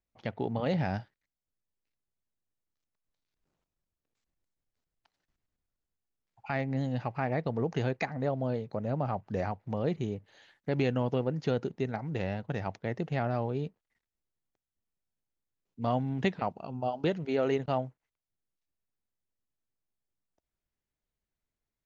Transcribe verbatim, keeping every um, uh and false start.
Nhạc cụ mới hả? Hai học hai cái cùng một lúc thì hơi căng đấy ông ơi. Còn nếu mà học để học mới thì cái piano tôi vẫn chưa tự tin lắm để có thể học cái tiếp theo đâu ý. Mà ông thích học mà ông biết violin không?